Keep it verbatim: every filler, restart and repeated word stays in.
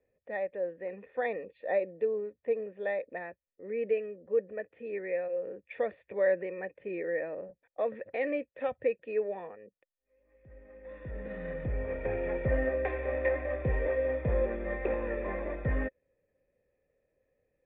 titles in French. I do things like that. Reading good material, trustworthy material, of any topic you want.